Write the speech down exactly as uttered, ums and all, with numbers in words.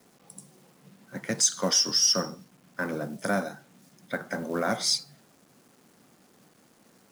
Aquests cossos són, en l'entrada, rectangulars.